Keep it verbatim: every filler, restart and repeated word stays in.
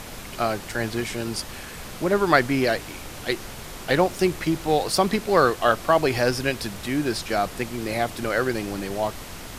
uh, transitions, whatever it might be. I, I, I don't think people, some people are, are probably hesitant to do this job thinking they have to know everything when they walk